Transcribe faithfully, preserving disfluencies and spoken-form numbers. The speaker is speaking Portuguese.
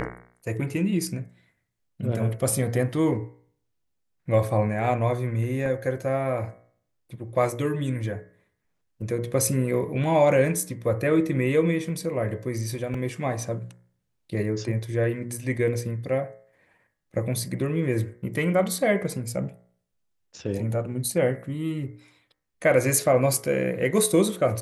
Até que eu entendi isso, né? Então, Aham. tipo assim, eu tento, igual eu falo, né? Ah, nove e meia eu quero estar, tipo, quase dormindo já. Então, tipo assim, eu, uma hora antes, tipo, até oito e meia eu mexo no celular. Depois disso eu já não mexo mais, sabe? Que aí eu Sim. tento já ir me desligando, assim, pra, pra conseguir dormir mesmo. E tem dado certo, assim, sabe? Tem Sei. dado muito certo. E, cara, às vezes você fala, nossa, é, é gostoso ficar